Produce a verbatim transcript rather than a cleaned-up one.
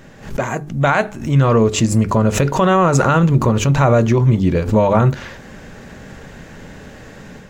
بعد بعد اینا رو چیز میکنه، فکر کنم از عمد میکنه چون توجه میگیره واقعا.